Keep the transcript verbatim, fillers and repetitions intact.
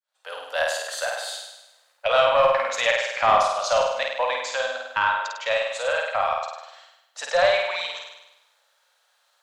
build their success. Hello and welcome to the Extracast. Myself, Nick Boddington and James Urquhart. Today we